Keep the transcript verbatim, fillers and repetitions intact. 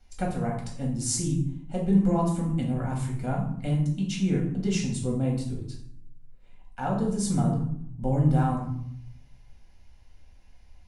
Cataract and the Sea had been brought from Inner Africa, and each year additions were made to it. Out of this mud, borne down